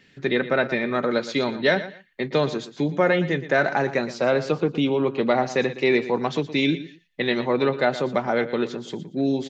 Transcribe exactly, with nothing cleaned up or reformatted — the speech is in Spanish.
anterior para tener una relación, ¿ya? Entonces, tú para intentar alcanzar ese objetivo, lo que vas a hacer es que de forma sutil, en el mejor de los casos, vas a ver cuáles son sus gustos,